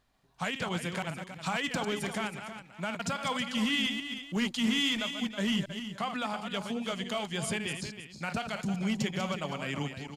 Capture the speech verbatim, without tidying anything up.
Haitawezekana, haitawezekana. Na nataka wiki hii, wiki hii na kuja hii, kabla hatujafunga vikao vya Senate, nataka tumuite governor wa Nairobi.